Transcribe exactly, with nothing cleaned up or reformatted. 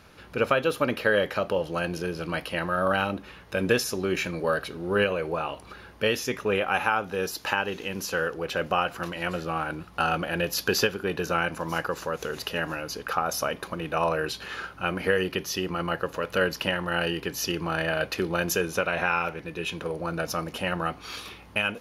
But if I just want to carry a couple of lenses and my camera around, then this solution works really well. Basically, I have this padded insert which I bought from Amazon, um, and it's specifically designed for Micro Four Thirds cameras. It costs like twenty dollars. Um, here you can see my Micro Four Thirds camera. You can see my uh, two lenses that I have in addition to the one that's on the camera. And